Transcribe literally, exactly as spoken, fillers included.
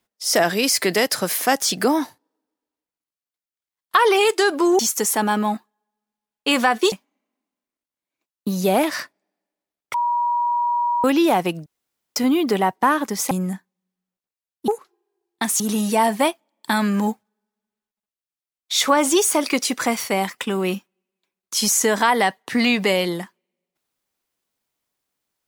Ça risque d'être fatigant. Allez, debout, insiste sa maman. Et va vite. Hier, au lit avec tenue de la part de Céline. Ainsi, il y avait un mot. Choisis celle que tu préfères, Chloé. Tu seras la plus belle.